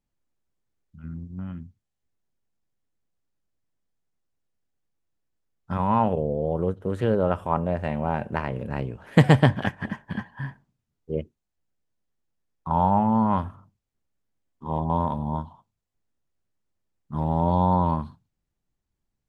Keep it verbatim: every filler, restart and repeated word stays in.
อืมอ๋อโหรู้รู้ชื่อตัวละครด้วยแสดงว่าได้อยู่ได้อยู่โอเคอ๋ออ๋ออ๋ออ๋อ